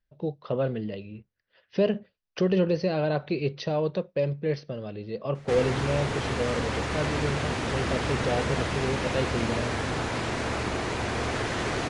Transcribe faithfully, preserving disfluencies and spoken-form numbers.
आपको खबर मिल जाएगी। फिर छोटे-छोटे से अगर आपकी इच्छा हो तो पैम्पलेट्स बनवा लीजिए और कॉलेज में कुछ गवर्नमेंट जितना भी मिलता है, मेरे हिसाब से ज़्यादातर बच्चों को ये पता ही चल जाएगा।